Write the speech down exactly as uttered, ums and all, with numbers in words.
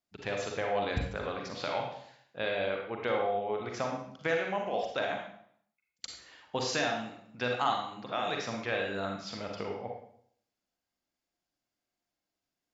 beter sig dåligt eller liksom så. Eh, och då liksom väljer man bort det. Och sen den andra liksom grejen som jag tror